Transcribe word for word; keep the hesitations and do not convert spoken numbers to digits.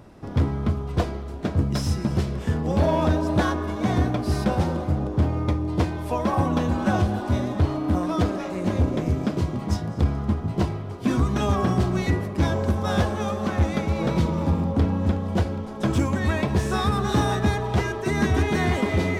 You see, war is not the answer, for only love can conquer hate. You know we've got to find a way to bring some love and get there today.